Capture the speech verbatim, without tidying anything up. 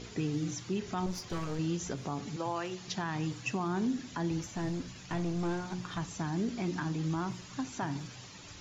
this, we found stories about Loy Chai Chuan, Alisan, Alima Hassan, and Alima Hassan.